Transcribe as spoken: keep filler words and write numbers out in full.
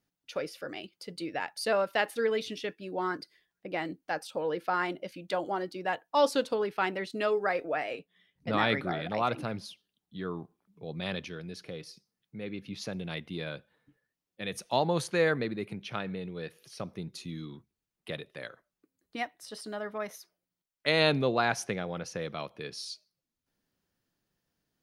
choice for me to do that. So if that's the relationship you want, again, that's totally fine. If you don't want to do that, also totally fine. There's no right way. No, I agree. Regard, and a I lot think. of times your well, manager in this case, maybe if you send an idea and it's almost there, maybe they can chime in with something to get it there. Yep. It's just another voice. And the last thing I want to say about this,